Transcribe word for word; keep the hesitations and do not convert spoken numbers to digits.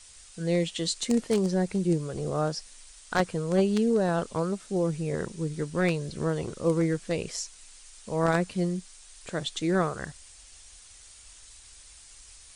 and there's just two things I can do, Moneylaws. I can lay you out on the floor here with your brains running over your face, or I can trust to your honor.